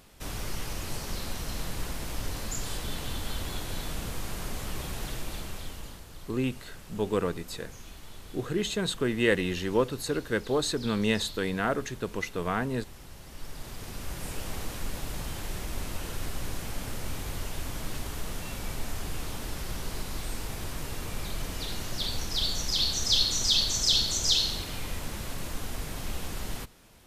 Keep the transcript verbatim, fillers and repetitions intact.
Lik Bogorodice. U hrišćanskoj vjeri i životu crkve posebno mjesto i naročito poštovanje